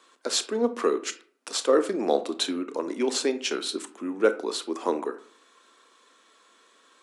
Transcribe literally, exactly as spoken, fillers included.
As spring approached, the starving multitude on Ile Saint Joseph grew reckless with hunger.